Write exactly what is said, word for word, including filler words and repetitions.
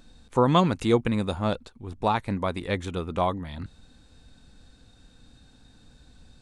For a moment, the opening of the hut was blackened by the exit of the dogman.